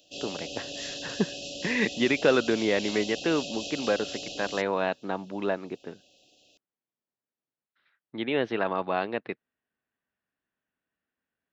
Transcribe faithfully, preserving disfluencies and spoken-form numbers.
tuh mereka. Jadi kalau dunia animenya tuh mungkin baru sekitar lewat enam bulan gitu. Jadi masih lama banget itu.